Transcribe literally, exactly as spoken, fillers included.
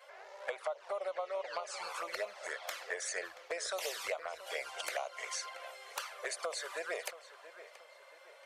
El factor de valor más influyente es el peso del diamante en quilates. Esto se debe